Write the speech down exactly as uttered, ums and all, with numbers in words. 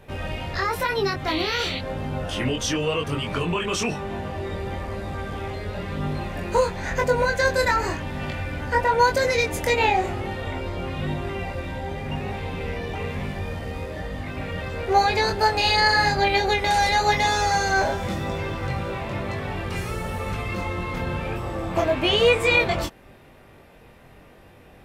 朝になったね。気持ちを新たに頑張りましょう。あ、あともうちょっとだ。あともうちょっとで作れる。もうちょっとね。ぐるぐるぐるぐる。この ビージーエム